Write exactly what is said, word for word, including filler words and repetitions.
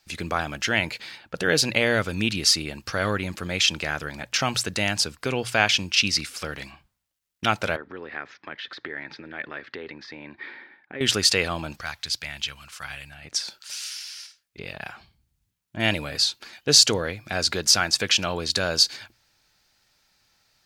if you can buy him a drink, but there is an air of immediacy and priority information gathering that trumps the dance of good old-fashioned cheesy flirting. Not that I really have much experience in the nightlife dating scene. I usually stay home and practice banjo on Friday nights. Yeah. Anyways, this story, as good science fiction always does,